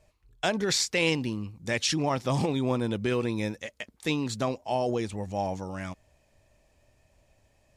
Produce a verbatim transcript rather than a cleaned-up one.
understanding that you aren't the only one in the building and things don't always revolve around